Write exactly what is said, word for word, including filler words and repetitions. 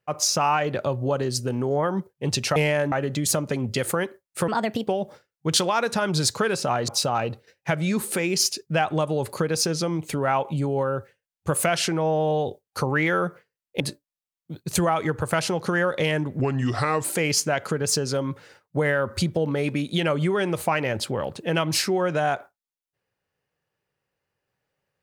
outside of what is the norm and to try and try to do something different from other people, which a lot of times is criticized outside. Have you faced that level of criticism throughout your professional career and throughout your professional career? And when you have faced that criticism where people maybe, you know, you were in the finance world, and I'm sure that